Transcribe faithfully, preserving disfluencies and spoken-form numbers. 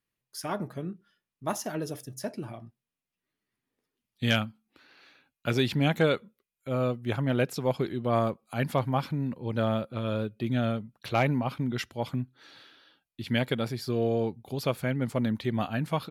sagen können, was sie alles auf dem Zettel haben. Ja, also ich merke, äh, wir haben ja letzte Woche über einfach machen oder äh, Dinge klein machen gesprochen. Ich merke, dass ich so großer Fan bin von dem Thema einfach